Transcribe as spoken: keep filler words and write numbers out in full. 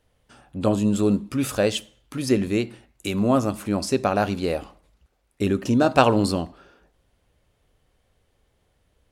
dans une zone plus fraîche, plus élevée et moins influencée par la rivière. Et le climat, parlons-en.